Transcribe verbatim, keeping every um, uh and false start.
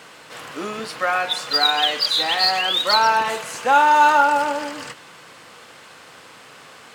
Whose broad stripes and bright stars